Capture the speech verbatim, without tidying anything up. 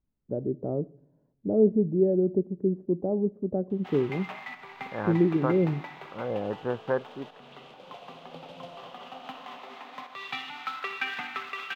e tal. Mas hoje em dia eu não tenho com quem disputar, vou disputar com quem, né? É, comigo tá... mesmo. É, aí prefere que...